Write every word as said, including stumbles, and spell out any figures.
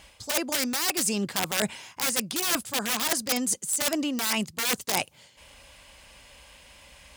Playboy magazine cover as a gift for her husband's seventy-ninth birthday.